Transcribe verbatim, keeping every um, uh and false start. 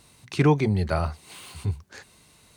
기록입니다.